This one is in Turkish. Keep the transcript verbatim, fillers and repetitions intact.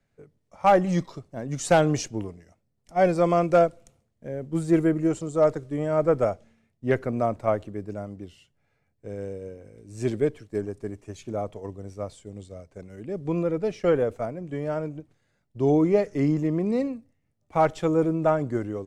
hayli yük, yani yükselmiş bulunuyor. Aynı zamanda e, bu zirve biliyorsunuz artık dünyada da yakından takip edilen bir e, zirve. Türk Devletleri Teşkilatı organizasyonu zaten öyle. Bunları da şöyle efendim, dünyanın doğuya eğiliminin parçalarından görüyorlar.